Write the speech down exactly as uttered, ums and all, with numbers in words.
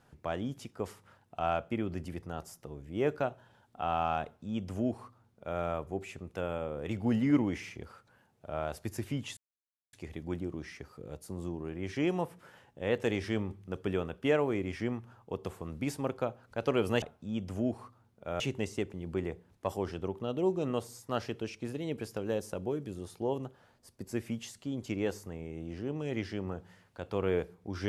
политиков периода девятнадцатого века и двух, в общем-то, регулирующих, специфических регулирующих цензуру режимов. Это режим Наполеона Первого и режим Отто фон Бисмарка, которые в значительной и двух в значительной степени были похожи друг на друга, но с нашей точки зрения представляют собой, безусловно, специфические интересные режимы, режимы, которые уже